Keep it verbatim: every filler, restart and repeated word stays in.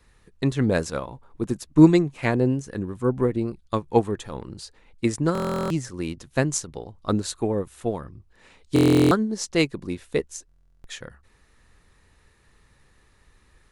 intermezzo, with its booming cannons and reverberating of overtones, is not easily defensible on the score of form, yet unmistakably fits the picture.